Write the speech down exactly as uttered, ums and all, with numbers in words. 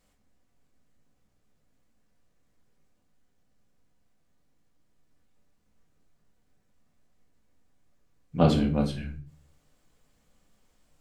맞아요, 맞아요.